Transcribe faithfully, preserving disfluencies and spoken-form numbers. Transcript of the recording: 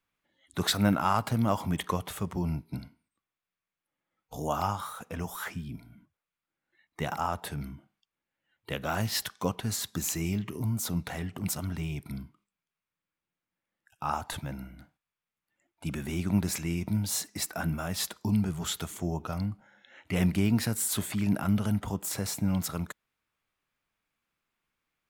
durch seinen Atem auch mit Gott verbunden. Ruach Elohim, der Atem, der Geist Gottes beseelt uns und hält uns am Leben. Atmen, die Bewegung des Lebens, ist ein meist unbewusster Vorgang, der im Gegensatz zu vielen anderen Prozessen in unserem